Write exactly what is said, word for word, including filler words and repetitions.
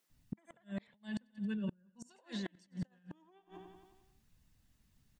Evet, onlar çok güzel oluyor. Huzur veriyor çünkü.